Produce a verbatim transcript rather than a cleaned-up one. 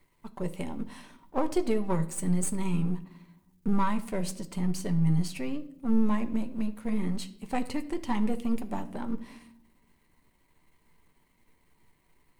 walk with him or to do works in his name. My first attempts in ministry might make me cringe if I took the time to think about them.